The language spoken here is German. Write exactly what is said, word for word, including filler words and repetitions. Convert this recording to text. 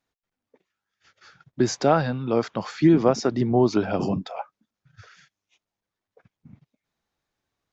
Bis dahin läuft noch viel Wasser die Mosel herunter.